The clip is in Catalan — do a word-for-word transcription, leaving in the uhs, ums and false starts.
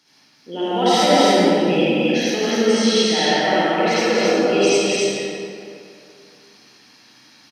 La mostra de moviment exposa necessitada quan aquesta veu és vista.